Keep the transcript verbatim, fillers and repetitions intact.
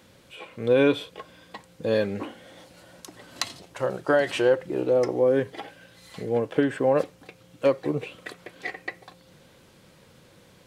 this, and turn the crankshaft to get it out of the way. You want to push on it upwards.